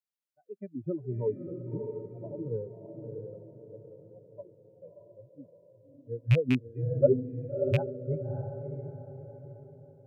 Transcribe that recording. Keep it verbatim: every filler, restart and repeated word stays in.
Ja, ik heb hem zelf nog nooit van andere van heel nieuw gezicht, leuk. Ja, ik.